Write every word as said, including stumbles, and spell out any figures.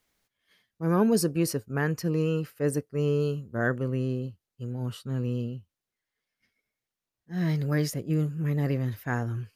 My mom was abusive mentally, physically, verbally, emotionally, ah, in ways that you might not even fathom.